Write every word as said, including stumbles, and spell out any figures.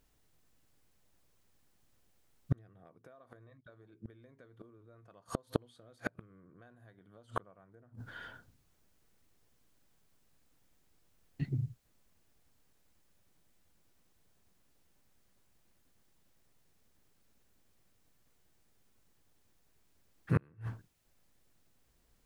يا نهار، بتعرف ان انت بال... باللي انت بتقوله ده انت لخصت نص مسح- منهج الفاسكولار عندنا.